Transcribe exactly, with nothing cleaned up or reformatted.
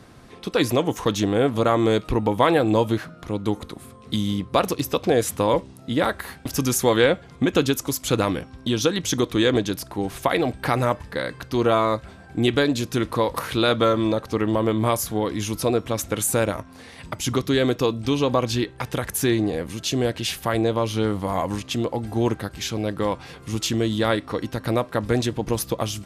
Tutaj znowu wchodzimy w ramy próbowania nowych produktów. I bardzo istotne jest to, jak, w cudzysłowie, my to dziecku sprzedamy. Jeżeli przygotujemy dziecku fajną kanapkę, która nie będzie tylko chlebem, na którym mamy masło i rzucony plaster sera, a przygotujemy to dużo bardziej atrakcyjnie, wrzucimy jakieś fajne warzywa, wrzucimy ogórka kiszonego, wrzucimy jajko i ta kanapka będzie po prostu aż